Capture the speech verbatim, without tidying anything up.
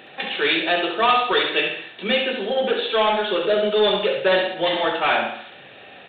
tree and the cross bracing to make this a little bit stronger so it doesn't go and get bent one more time.